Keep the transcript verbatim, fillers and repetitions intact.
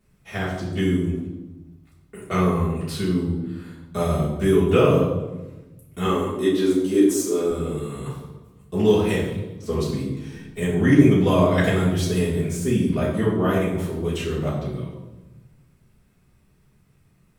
have to do um, to uh, build up, um, it just gets uh, a little heavy, so to speak. And reading the blog, I can understand and see, like, you're writing for what you're about to go.